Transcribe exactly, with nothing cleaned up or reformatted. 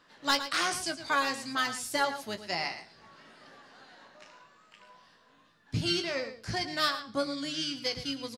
Like, I surprised myself with that. Peter could not believe that he was